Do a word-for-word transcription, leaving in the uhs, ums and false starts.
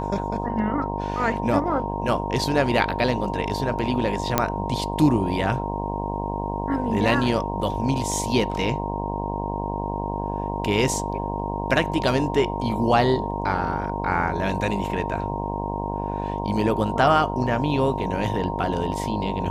Bueno, ay, no, estamos... no, es una, mirá, acá la encontré. Es una película que se llama Disturbia, ah, del año dos mil siete, que es prácticamente igual a, a La Ventana Indiscreta. Y me lo contaba un amigo que no es del palo del cine, que no